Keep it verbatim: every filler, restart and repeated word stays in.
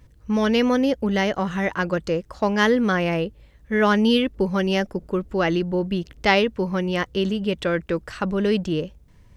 মনে মনে ওলাই অহাৰ আগতে খঙাল মায়াই ৰণীৰ পোহনীয়া কুকুৰ পোৱালি ববীক তাইৰ পোহনীয়া এলিগেটৰটোক খাবলৈ দিয়ে।